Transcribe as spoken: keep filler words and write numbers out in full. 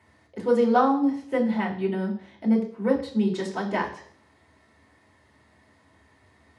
It was a long, thin hand, you know, and it gripped me just like that."